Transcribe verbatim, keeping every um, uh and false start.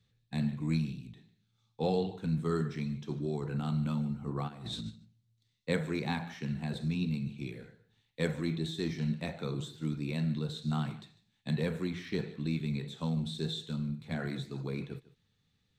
and greed, all converging toward an unknown horizon. Every action has meaning here, every decision echoes through the endless night, and every ship leaving its home system carries the weight of